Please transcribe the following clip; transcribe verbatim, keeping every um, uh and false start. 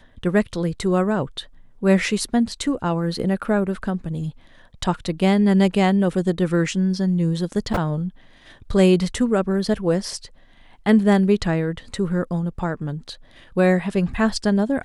directly to a rout, where she spent two hours in a crowd of company, talked again and again over the diversions and news of the town, played two rubbers at whist, and then retired to her own apartment, where, having passed another